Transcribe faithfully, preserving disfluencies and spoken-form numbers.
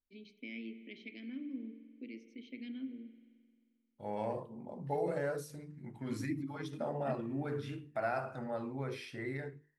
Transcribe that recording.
A gente tem aí para chegar na Lua. Por isso você chega na Lua. Ó, uma boa essa, hein? Inclusive, hoje está uma lua de prata, uma lua cheia.